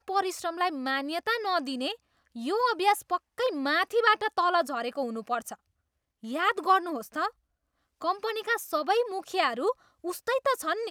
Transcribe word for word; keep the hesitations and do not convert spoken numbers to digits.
परिश्रमलाई मान्यता नदिने यो अभ्यास पक्कै माथिबाट तल झरेको हुनुपर्छ। याद गर्नुहोस् त, कम्पनीका सबै मुखियाहरू उस्तै त छन् नि।